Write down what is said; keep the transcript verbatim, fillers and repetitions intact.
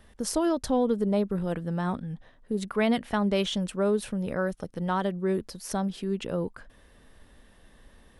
The soil told of the neighborhood of the mountain, whose granite foundations rose from the earth like the knotted roots of some huge oak.